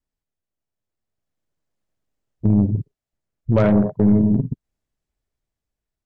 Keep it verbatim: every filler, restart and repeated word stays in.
Ừ. Bạn cũng